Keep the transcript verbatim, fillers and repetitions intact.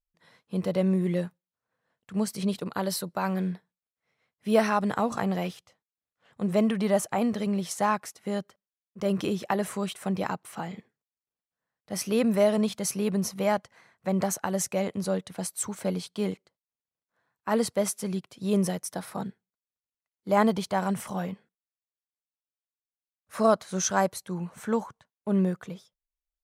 hinter der Mühle. Du musst dich nicht um alles so bangen. Wir haben auch ein Recht. Und wenn du dir das eindringlich sagst, wird, denke ich, alle Furcht von dir abfallen. Das Leben wäre nicht des Lebens wert, wenn das alles gelten sollte, was zufällig gilt. Alles Beste liegt jenseits davon. Lerne dich daran freuen. Fort, so schreibst du, Flucht, unmöglich.